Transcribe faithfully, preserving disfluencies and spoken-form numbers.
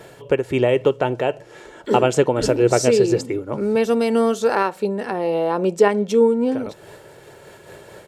perfiladet tot tancat abans de començar les vacances sí, d'estiu, no? Més o menys a, fin, eh, a mitjan juny. Claro.